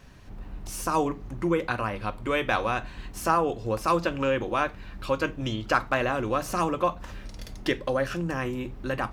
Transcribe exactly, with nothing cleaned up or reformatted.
เศร้าด้วยอะไรครับด้วยแบบว่าเศร้าโหเศร้าจังเลยบอกว่าเขาจะหนีจากไปแล้วหรือว่าเศร้าแล้วก็เก็บเอาไว้ข้างในระดับ